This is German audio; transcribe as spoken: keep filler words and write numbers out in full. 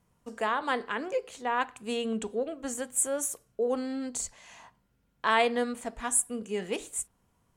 sogar mal angeklagt wegen Drogenbesitzes und einem verpassten Gerichtstermin.